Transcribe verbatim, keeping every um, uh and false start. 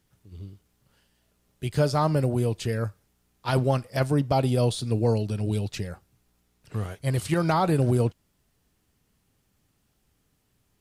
Mm-hmm. Because I'm in a wheelchair, I want everybody else in the world in a wheelchair. Right. And if you're not in a wheelchair,